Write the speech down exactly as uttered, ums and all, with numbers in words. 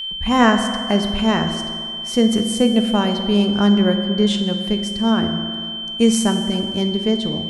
Past as past, since it signifies being under a condition of fixed time, is something individual.